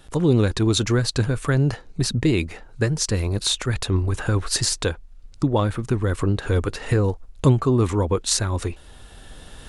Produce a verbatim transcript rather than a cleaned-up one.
The following letter was addressed to her friend Miss Bigg, then staying at Streatham with her sister, the wife of the Reverend Herbert Hill, uncle of Robert Southey.